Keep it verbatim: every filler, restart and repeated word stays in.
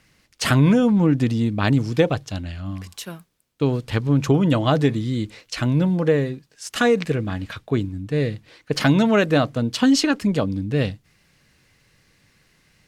장르물들이 많이 우대받잖아요. 그렇죠. 또 대부분 좋은 영화들이 장르물의 스타일들을 많이 갖고 있는데 그 장르물에 대한 어떤 천시 같은 게 없는데